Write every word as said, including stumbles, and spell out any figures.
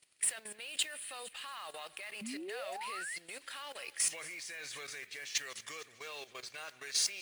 some major faux pas while getting to know his new colleagues. What he says was a gesture of goodwill was not received